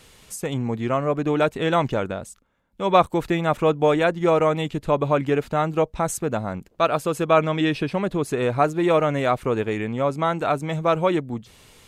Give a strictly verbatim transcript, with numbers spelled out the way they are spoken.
سه این مدیران را به دولت اعلام کرده است. نوبخت گفته این افراد باید یارانه‌ای که تا به حال گرفتند را پس بدهند. بر اساس برنامه ششم توسعه، حذف یارانه افراد غیر نیازمند از محورهای بودجه